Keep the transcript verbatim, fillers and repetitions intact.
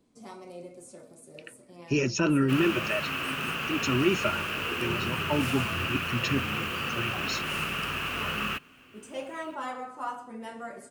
Contaminated the surfaces. And he had suddenly remembered that in Tarifa there was an old woman who contributed dreams. We take our envirocloth, remember it's